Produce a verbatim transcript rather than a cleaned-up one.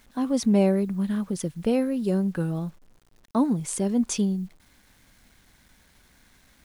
I was married when I was a very young girl, only seventeen.